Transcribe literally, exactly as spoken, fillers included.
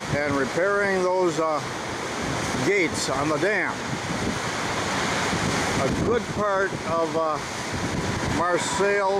and repairing those uh, gates on the dam. A good part of uh, Marseille